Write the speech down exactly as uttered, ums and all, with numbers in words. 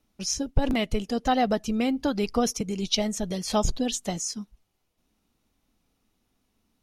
Source permette il totale abbattimento dei costi di licenza del software stesso.